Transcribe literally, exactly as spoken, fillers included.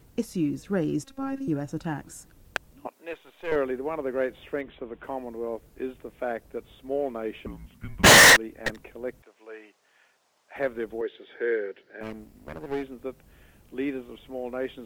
issues raised by the U S attacks. Not necessarily. One of the great strengths of the Commonwealth is the fact that small nations individually and collectively have their voices heard. And one of the reasons that leaders of small nations